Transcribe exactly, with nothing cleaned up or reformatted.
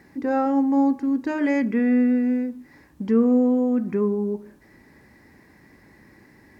dormons toutes les deux, dodo.